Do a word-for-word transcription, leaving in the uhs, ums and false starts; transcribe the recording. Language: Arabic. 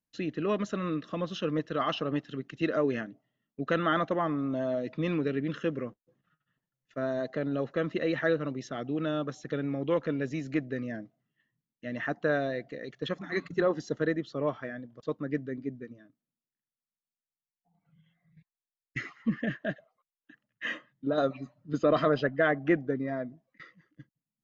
بسيط، اللي هو مثلا خمستاشر متر عشرة متر بالكتير قوي يعني. وكان معانا طبعا آه، اتنين مدربين خبرة، فكان لو كان في اي حاجة كانوا بيساعدونا، بس كان الموضوع كان لذيذ جدا يعني. يعني حتى ك- اكتشفنا حاجات كتير قوي في السفرية دي بصراحة، يعني اتبسطنا جدا جدا يعني. لا بص- بصراحة بشجعك جدا يعني.